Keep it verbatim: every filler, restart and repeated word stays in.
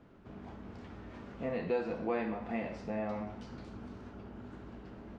and it doesn't weigh my pants down.